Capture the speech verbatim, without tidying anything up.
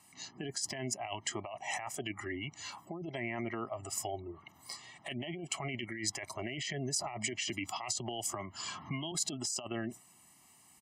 that extends out to about half a degree, or the diameter of the full moon. At negative twenty degrees declination, this object should be possible from most of the southern